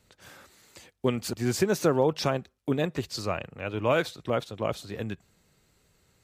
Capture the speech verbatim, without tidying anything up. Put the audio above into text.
Und diese Sinister Road scheint unendlich zu sein. Ja, du läufst und läufst und läufst und sie endet